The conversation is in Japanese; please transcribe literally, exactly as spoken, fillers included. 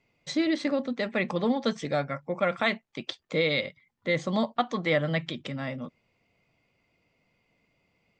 教える仕事ってやっぱり子供たちが学校から帰ってきて、で、その後でやらなきゃいけないの